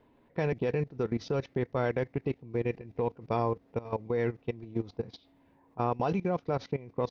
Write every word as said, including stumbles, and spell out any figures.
kind of get into the research paper, I'd like to take a minute and talk about uh, where can we use this. Uh, multi-graph clustering across